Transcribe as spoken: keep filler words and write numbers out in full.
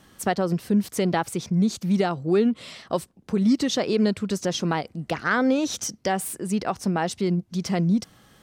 zweitausendfünfzehn darf sich nicht wiederholen. Auf politischer Ebene tut es das schon mal gar nicht. Das sieht auch zum Beispiel Dieter Nied.